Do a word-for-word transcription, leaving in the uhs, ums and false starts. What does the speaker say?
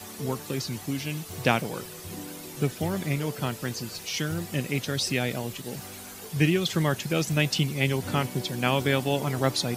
workplace inclusion dot org. The Forum Annual Conference is SHRM and H R C I eligible. Videos from our two thousand nineteen annual conference are now available on our website